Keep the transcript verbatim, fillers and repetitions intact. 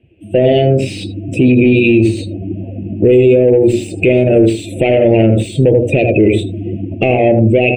fans, T Vs, radios, scanners, fire alarms, smoke detectors, um, vac